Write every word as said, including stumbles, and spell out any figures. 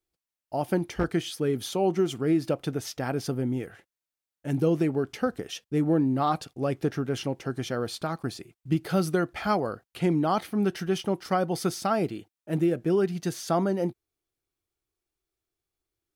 Often Turkish slave soldiers raised up to the status of emir. And though they were Turkish, they were not like the traditional Turkish aristocracy, because their power came not from the traditional tribal society and the ability to summon and